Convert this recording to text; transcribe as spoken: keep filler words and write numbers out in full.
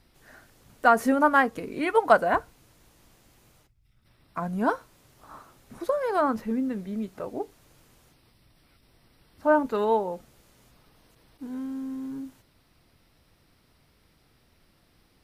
나 질문 하나 할게. 일본 과자야? 아니야? 포장에 관한 재밌는 밈이 있다고? 서양 쪽. 음,